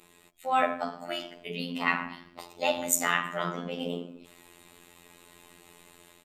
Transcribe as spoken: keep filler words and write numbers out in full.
For a quick recap, let me start from the beginning.